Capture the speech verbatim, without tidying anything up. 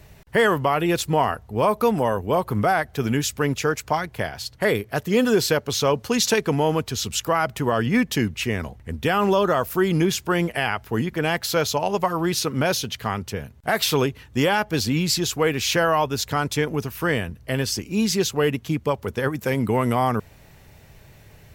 Hey everybody, it's Mark. Welcome or welcome back to the New Spring Church Podcast. Hey, at the end of this episode, please take a moment to subscribe to our YouTube channel and download our free New Spring app where you can access all of our recent message content. Actually, the app is the easiest way to share all this content with a friend, and it's the easiest way to keep up with everything going on.